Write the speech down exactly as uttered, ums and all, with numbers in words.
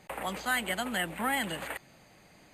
Once I get them, they're branded.